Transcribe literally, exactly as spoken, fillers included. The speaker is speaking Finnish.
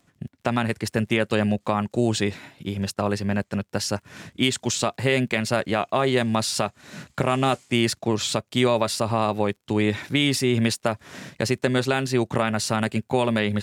Tämänhetkisten tietojen mukaan kuusi ihmistä olisi menettänyt tässä iskussa henkensä ja aiemmassa granaatti-iskussa Kiovassa haavoittui viisi ihmistä ja sitten myös Länsi-Ukrainassa ainakin kolme ihmistä